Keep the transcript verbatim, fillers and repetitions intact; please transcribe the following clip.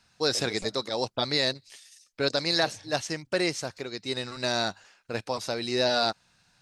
puede ser que te toque a vos también, pero también las, las empresas creo que tienen una responsabilidad